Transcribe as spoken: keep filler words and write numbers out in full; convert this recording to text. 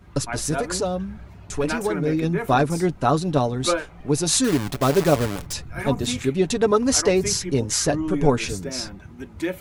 A specific sum, twenty-one million five hundred thousand dollars, was assumed by the government and distributed among the states in set proportions.